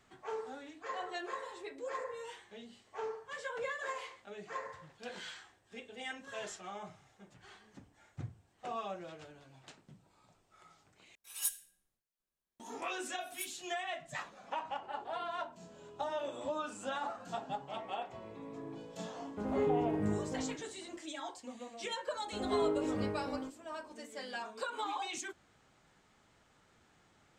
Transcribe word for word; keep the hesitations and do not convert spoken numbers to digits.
Ah oui. Ah vraiment, je vais beaucoup mieux. Oui. Ah, je reviendrai. Ah oui. Rien, rien de presse, hein. Oh là là là là. Rosa Pichenette. Ah, Rosa. Vous sachez que je suis une cliente. Non, non, non. Je viens de commander une robe. Ce n'est pas à moi qu'il faut la raconter celle-là. Comment? Mais je...